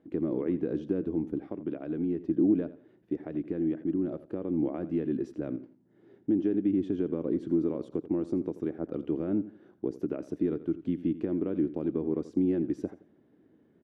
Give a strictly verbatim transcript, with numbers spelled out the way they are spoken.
كما أعيد أجدادهم في الحرب العالمية الأولى في حال كانوا يحملون أفكارا معادية للإسلام. من جانبه شجب رئيس الوزراء سكوت موريسون تصريحات أردوغان، واستدعى السفير التركي في كامبرا ليطالبه رسميا بسحب